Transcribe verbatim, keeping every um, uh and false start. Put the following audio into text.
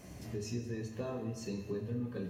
especies de esta ave se encuentran localizadas